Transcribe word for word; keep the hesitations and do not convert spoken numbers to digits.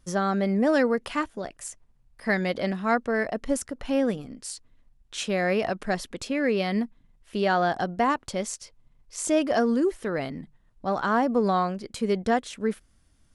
Zahm and Miller were Catholics, Kermit and Harper Episcopalians, Cherry a Presbyterian, Fiala a Baptist, Sig a Lutheran, while I belonged to the Dutch Reformed